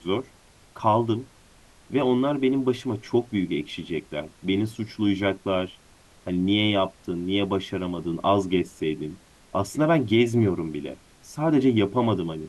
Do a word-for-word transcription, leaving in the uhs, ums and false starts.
zor. Kaldım ve onlar benim başıma çok büyük ekşiyecekler. Beni suçlayacaklar. Hani niye yaptın, niye başaramadın, az gezseydin. Aslında ben gezmiyorum bile. Sadece yapamadım hani.